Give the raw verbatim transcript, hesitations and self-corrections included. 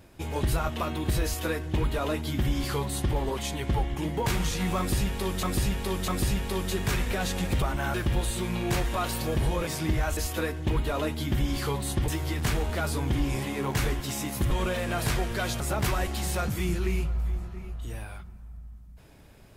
Od západu cez stred po ďaleký východ spoločne po kluboch. Užívam si to, čam si to, čam si to, tie prikážky k panáde posunú opárstvo hore zlý a ze stred po ďaleký východ spozik je dôkazom výhry rok dvetisíc, ktoré nás pokaždá za vlajky sa dvihli. Yeah.